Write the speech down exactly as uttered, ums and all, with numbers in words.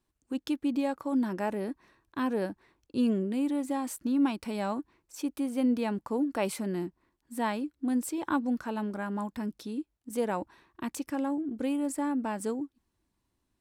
विकिपीडियाखौ नागारो आरो इं नैरोजा स्नि माइथायाव सिटिजेनडियामखौ गायसनो, जाय मोनसे आबुं खालामग्रा मावथांखि जेराव आथिखालाव ब्रैरोजा बाजौ